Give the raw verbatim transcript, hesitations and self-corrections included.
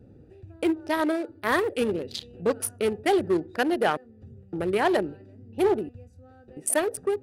in Tamil and English, books in Telugu, Kannada, Malayalam, Hindi, Sanskrit,